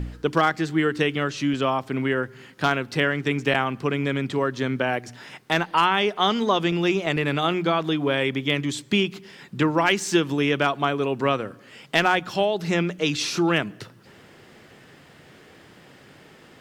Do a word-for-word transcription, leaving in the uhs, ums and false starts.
the practice, we were taking our shoes off and we were kind of tearing things down, putting them into our gym bags. And I unlovingly and in an ungodly way began to speak derisively about my little brother. And I called him a shrimp.